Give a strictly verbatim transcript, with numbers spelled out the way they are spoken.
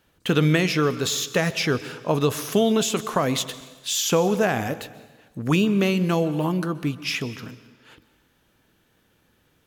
to the measure of the stature of the fullness of Christ, so that we may no longer be children,